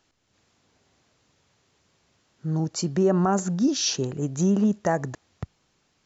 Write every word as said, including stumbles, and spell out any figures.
ну тебе мозги щели дели тогда